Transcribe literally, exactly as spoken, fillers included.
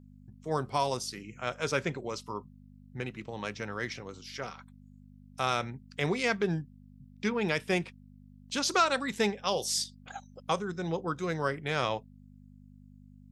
foreign policy, uh, as I think it was for many people in my generation. It was a shock. Um, and we have been doing, I think, just about everything else other than what we're doing right now